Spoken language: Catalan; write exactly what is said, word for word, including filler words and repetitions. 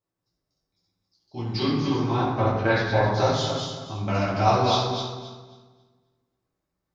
Conjunt format per tres portes amb brancals.